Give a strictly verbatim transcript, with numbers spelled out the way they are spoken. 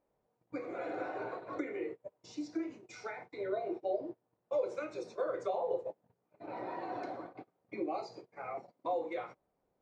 Wait, wait a minute. She's going to be trapped in your own home? Oh, it's not just her. It's all of them. You lost it, pal. Oh, yeah.